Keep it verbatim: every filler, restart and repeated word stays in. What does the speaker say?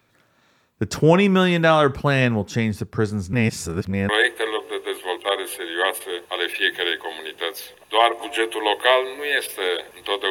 The twenty million dollars plan will change the prison's name. Proiectelor de dezvoltare serioase ale fiecarei comunități. Doar bugetul local nu este întotdeauna